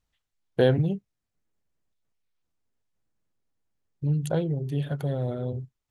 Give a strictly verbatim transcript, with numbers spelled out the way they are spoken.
فاهمني؟ مم، أيوة دي حاجة